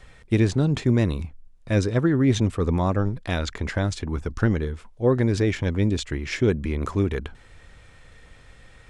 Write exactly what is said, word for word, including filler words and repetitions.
It is none too many, as every reason for the modern, as contrasted with the primitive, organization of industry should be included.